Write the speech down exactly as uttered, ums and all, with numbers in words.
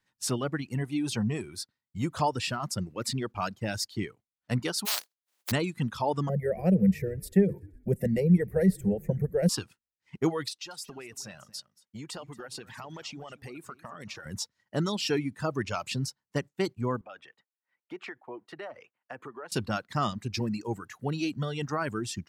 Celebrity interviews or news, you call the shots on what's in your podcast queue. And guess what? Now you can call them on your auto insurance too with the Name Your Price tool from Progressive. It works just the way it sounds. You tell Progressive how much you want to pay for car insurance, and they'll show you coverage options that fit your budget. Get your quote today at progressive dot com to join the over twenty-eight million drivers who